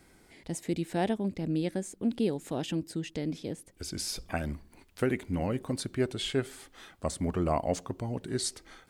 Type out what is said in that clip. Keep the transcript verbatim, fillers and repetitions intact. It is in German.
das für die Förderung der Meeres- und Geoforschung zuständig ist. Es ist ein völlig neu konzipiertes Schiff, was modular aufgebaut ist.